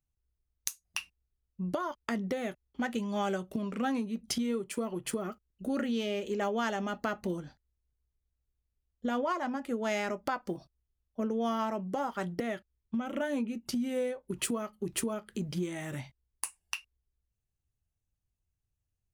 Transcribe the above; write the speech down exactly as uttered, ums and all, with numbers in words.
Bok adek ma kingolo kun rangigi tye ocwak ocwak gurye i lawala ma papul lawala ma kiwero papul olworo bok adek ma rangigi tye ocwak ocwak i dyere.